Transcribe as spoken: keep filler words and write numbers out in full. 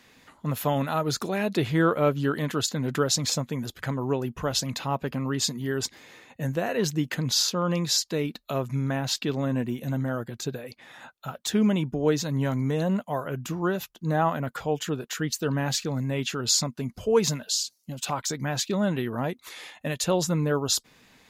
on the phone. I was glad to hear of your interest in addressing something that's become a really pressing topic in recent years, and that is the concerning state of masculinity in America today. Uh, too many boys and young men are adrift now in a culture that treats their masculine nature as something poisonous, you know, toxic masculinity, right? And it tells them they're responsible